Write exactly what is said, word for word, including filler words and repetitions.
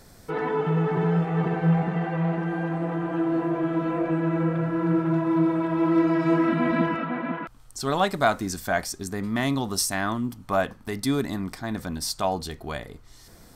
So what I like about these effects is they mangle the sound, but they do it in kind of a nostalgic way.